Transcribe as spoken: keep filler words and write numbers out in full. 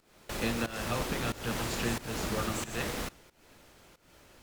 in uh, helping us demonstrate this Varnam today.